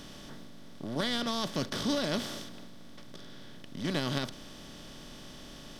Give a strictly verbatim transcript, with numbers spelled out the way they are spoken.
ran off a cliff, you now have